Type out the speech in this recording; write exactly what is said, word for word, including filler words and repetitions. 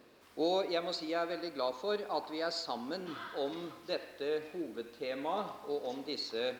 Og jeg må si jeg er veldig glad for at vi er sammen om dette hovedtemaet og om disse